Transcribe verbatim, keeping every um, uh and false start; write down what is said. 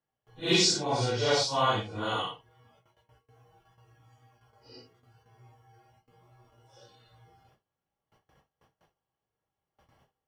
Basic ones are just fine for now.